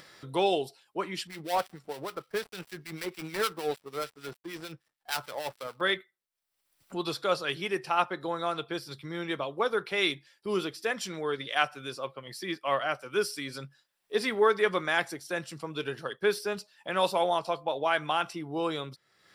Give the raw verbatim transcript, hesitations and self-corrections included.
goals, what you should be watching for, what the Pistons should be making their goals for the rest of the season after All-Star break. We'll discuss a heated topic going on in the Pistons community about whether Cade, who is extension worthy after this upcoming season or after this season, is he worthy of a max extension from the Detroit Pistons? And also I want to talk about why Monty Williams